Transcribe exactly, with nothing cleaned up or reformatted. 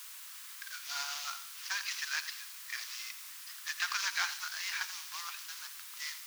فاكهة الأكل يعني تاكل لك أحسن أي حاجة من بره أحسن لك كتير.